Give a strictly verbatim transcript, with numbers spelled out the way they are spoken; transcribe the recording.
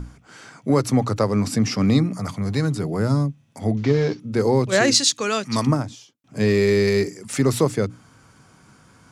הוא עצמו כתב על נושאים שונים, אנחנו יודעים את זה, הוא היה הוגה דעות. הוא היה איש אשכולות. ממש. פילוסופיה.